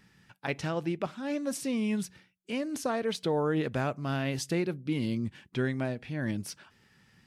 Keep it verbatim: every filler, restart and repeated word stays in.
I tell the behind-the-scenes insider story about my state of being during my appearance